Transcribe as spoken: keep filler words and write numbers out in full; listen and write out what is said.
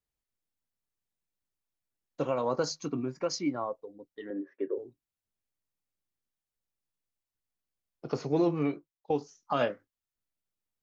だから私ちょっと難しいなと思ってるんですけど、なんかそこの部分、こう、はい。